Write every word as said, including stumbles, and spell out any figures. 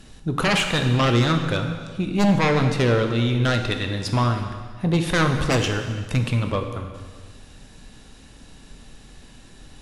Lukashka and Maryanka he involuntarily united in his mind, and he found pleasure in thinking about them.